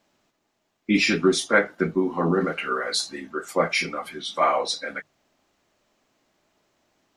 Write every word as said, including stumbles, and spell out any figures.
He should respect the Buharimeter as the reflection of his vows and